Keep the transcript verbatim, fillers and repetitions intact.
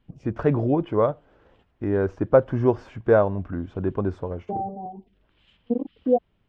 C'est très gros, tu vois. Et euh, c'est pas toujours super non plus. Ça dépend des soirées, je trouve.